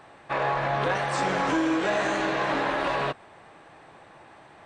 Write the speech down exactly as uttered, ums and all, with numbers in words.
Back to the